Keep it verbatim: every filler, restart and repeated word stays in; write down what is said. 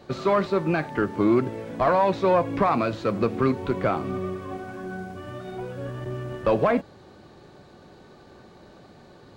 a source of nectar food, are also a promise of the fruit to come. The white